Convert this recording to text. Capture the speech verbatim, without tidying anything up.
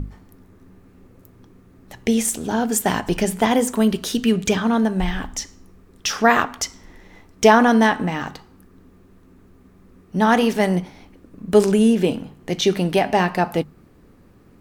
The beast loves that because that is going to keep you down on the mat, trapped down on that mat, not even believing that you can get back up, that